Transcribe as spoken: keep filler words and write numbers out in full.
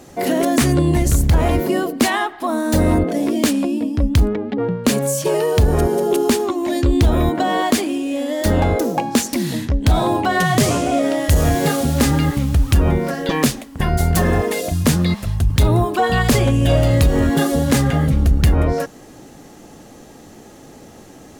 Cause in this life you've got one thing, it's you and nobody else, nobody else, nobody else.